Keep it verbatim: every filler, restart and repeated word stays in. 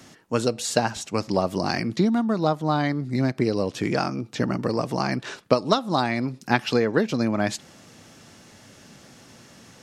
was obsessed with Loveline. Do you remember Loveline? You might be a little too young to remember Loveline. But Loveline, actually originally when I